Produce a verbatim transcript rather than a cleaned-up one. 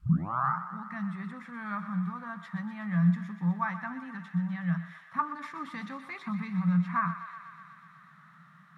我感觉就是很多的成年人，就是国外当地的成年人，他们的数学就非常非常的差。